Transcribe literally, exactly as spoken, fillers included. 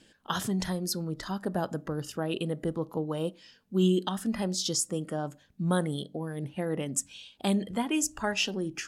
Oftentimes when we talk about the birthright in a biblical way, we oftentimes just think of money or inheritance, and that is partially true.